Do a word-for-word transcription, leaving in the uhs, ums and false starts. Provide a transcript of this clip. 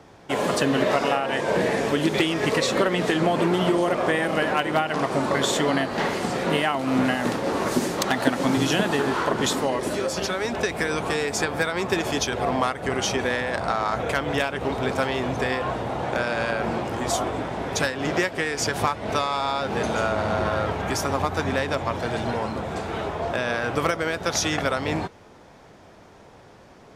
Facendoli parlare con gli utenti, che è sicuramente il modo migliore per arrivare a una comprensione e a un, anche una condivisione dei propri sforzi. Io sinceramente credo che sia veramente difficile per un marchio riuscire a cambiare completamente eh, cioè, l'idea che si è fatta del, che è stata fatta di lei da parte del mondo. Eh, dovrebbe metterci veramente